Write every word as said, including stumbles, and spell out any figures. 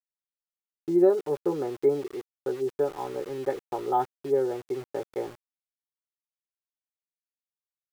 Sweden also maintained its position on the index from last year's ranking second.